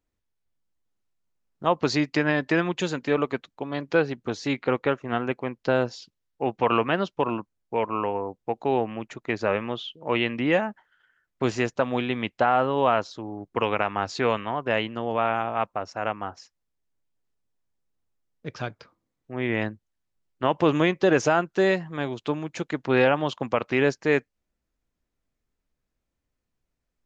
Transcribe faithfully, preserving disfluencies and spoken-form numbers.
No, pues sí, tiene, tiene mucho sentido lo que tú comentas y pues sí, creo que al final de cuentas, o por lo menos por, lo- por lo poco o mucho que sabemos hoy en día, pues sí está muy limitado a su programación, ¿no? De ahí no va a pasar a más. Exacto. Muy bien. No, pues muy interesante. Me gustó mucho que pudiéramos compartir este